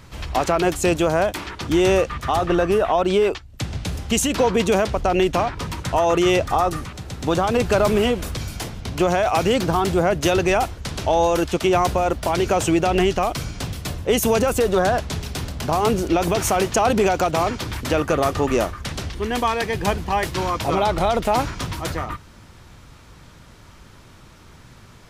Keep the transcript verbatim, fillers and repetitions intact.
अचानक से जो है ये आग लगी और ये किसी को भी जो है पता नहीं था और ये आग बुझाने क्रम ही जो है अधिक धान जो है जल गया और चूँकि यहाँ पर पानी का सुविधा नहीं था इस वजह से जो है धान लगभग साढ़े चार बीघा का धान जलकर राख हो गया। सुनने वाले के घर था एक तो हमारा घर था। अच्छा।